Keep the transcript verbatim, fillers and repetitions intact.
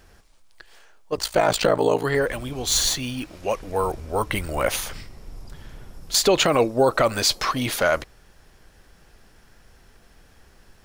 Let's fast travel over here and we will see what we're working with. Still trying to work on this prefab.